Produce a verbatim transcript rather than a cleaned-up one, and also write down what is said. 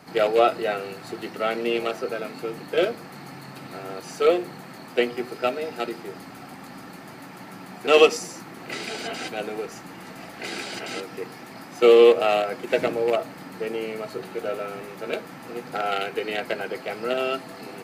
biawak yang sudi berani masuk dalam show kita. Uh, so, thank you for coming. How do you feel? Nervous? Not nervous. Okay. So, uh, kita akan bawa Danny masuk ke dalam sana. Uh, Danny akan ada kamera.